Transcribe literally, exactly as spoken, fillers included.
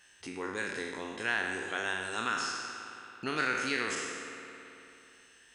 y volverte a encontrar y ojalá nada más. No me refiero